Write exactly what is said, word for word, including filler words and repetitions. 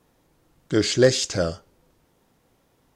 Geschlechter